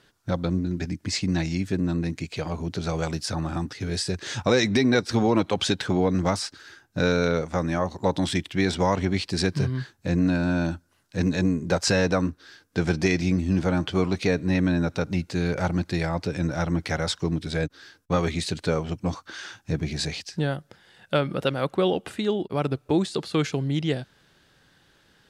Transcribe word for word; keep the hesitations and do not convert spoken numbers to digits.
Ja, ben, ben ik misschien naïef en dan denk ik, ja goed, er zal wel iets aan de hand geweest zijn. Allee, ik denk dat het gewoon het opzet gewoon was uh, van ja, laat ons hier twee zwaargewichten zetten mm-hmm. en, uh, en, en dat zij dan de verdediging hun verantwoordelijkheid nemen en dat dat niet de uh, arme Theater en de arme Carrasco moeten zijn. Wat we gisteren trouwens ook nog hebben gezegd. Ja, uh, wat mij ook wel opviel, waren de posts op social media.